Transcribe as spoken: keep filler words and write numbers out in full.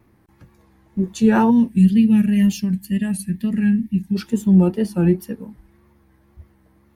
Gutxiago, irribarrea sortzera zetorren ikuskizun batez aritzeko.